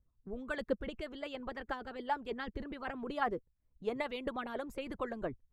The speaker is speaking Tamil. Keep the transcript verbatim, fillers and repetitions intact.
உங்களுக்கு பிடிக்கவில்லை என்பதற்காகவெல்லாம் என்னால் திரும்பி வர முடியாது. என்ன வேண்டுமானாலும் செய்து கொள்ளுங்கள்.